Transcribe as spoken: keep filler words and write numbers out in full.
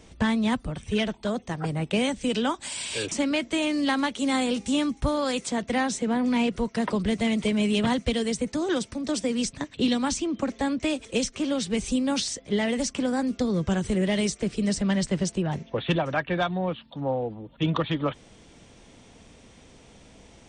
España, por cierto, también hay que decirlo, es. se mete en la máquina del tiempo, echa atrás, se va a una época completamente medieval, pero desde todos los puntos de vista, y lo más importante es que los vecinos, la verdad es que lo dan todo para celebrar este fin de semana, este festival. Pues sí, la verdad que damos como cinco siglos